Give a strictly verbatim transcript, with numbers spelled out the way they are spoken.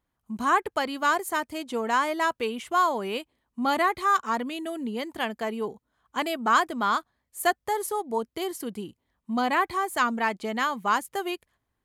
ભાટ પરિવાર સાથે જોડાયેલા પેશ્વાઓએ મરાઠા આર્મીનું નિયંત્રણ કર્યું અને બાદમાં સત્તરસો બોત્તેર સુધી મરાઠા સામ્રાજ્યના વાસ્તવિક